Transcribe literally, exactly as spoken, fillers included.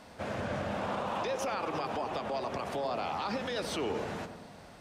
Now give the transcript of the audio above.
Desarma, bota a bola para fora. Arremesso.